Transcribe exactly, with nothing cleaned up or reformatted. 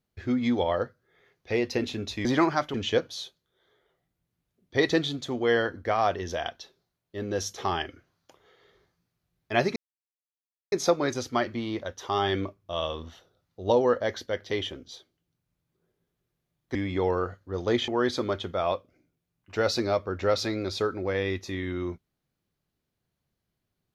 who you are. Pay attention to, you don't have to win ships. Pay attention to where God is at in this time. And I think in some ways this might be a time of lower expectations. Do your relation worry so much about dressing up or dressing a certain way to